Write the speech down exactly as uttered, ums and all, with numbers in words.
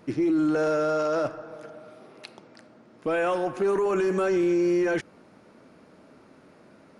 الله فيغفر لمن يشاء